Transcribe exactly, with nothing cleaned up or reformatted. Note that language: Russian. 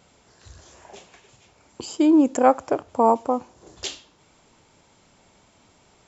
синий трактор папа